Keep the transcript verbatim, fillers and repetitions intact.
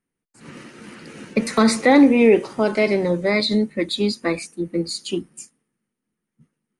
It was then re-recorded in a version produced by Stephen Street.